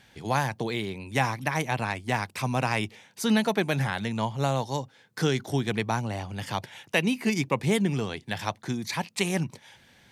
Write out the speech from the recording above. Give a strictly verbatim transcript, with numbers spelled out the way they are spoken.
ว่าตัวเองอยากได้อะไรอยากทำอะไรซึ่งนั่นก็เป็นปัญหาหนึ่งเนาะแล้วเราก็เคยคุยกันไปบ้างแล้วนะครับแต่นี่คืออีกประเภทหนึ่งเลยนะครับคือชัดเจน